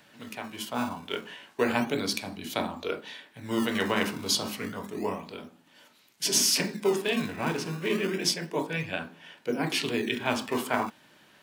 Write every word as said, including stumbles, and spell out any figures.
and can be found, uh, where happiness can be found, uh, and moving away from the suffering of the world. Uh. It's a simple thing, right? It's a really, really simple thing here, but actually it has profound